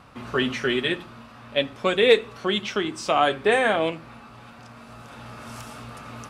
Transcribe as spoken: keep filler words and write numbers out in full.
pre-treated and put it pre-treat side down